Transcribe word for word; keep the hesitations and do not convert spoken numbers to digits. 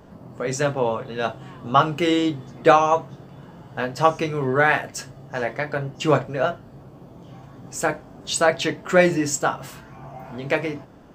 For example là monkey, dog, and talking rat, hay là các con chuột nữa. Such, such a crazy stuff. Những các cái